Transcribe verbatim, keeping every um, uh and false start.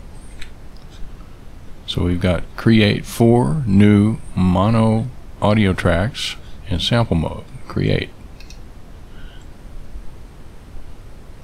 So we've got create four new mono audio tracks in sample mode. Create.